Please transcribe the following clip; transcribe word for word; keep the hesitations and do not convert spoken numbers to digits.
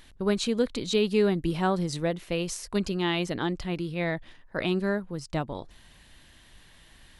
But when she looked at Jaegu and beheld his red face, squinting eyes, and untidy hair, her anger was double.